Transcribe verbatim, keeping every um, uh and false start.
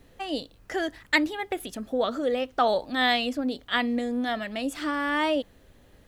คืออันที่มันเป็นสีชมพูก็คือเลขโต๊ะไงส่วนอีกอันนึงอ่ะมันไม่ใช่